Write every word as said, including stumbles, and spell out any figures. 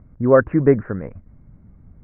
You are too big for me.